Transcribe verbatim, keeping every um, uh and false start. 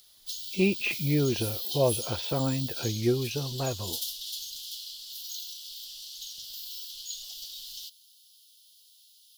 Each user was assigned a user level.